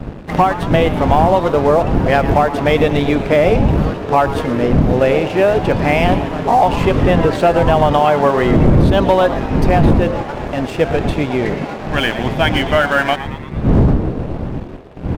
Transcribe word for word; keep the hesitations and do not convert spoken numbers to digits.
Parts made from all over the world. We have parts made in the U K, parts made in Malaysia, Japan, all shipped into Southern Illinois where we assemble it, test it, and ship it to you. Brilliant. Well, thank you very, very much.